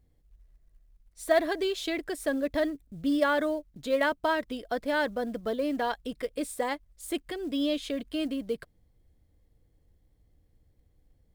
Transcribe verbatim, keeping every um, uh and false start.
सरहदी सिड़क संगठन बी.आर.ओ., जेह्‌ड़ा भारती हथ्यारबंद बलें दा इक हिस्सा ऐ, सिक्किम दियें सिड़कें दी दिक्ख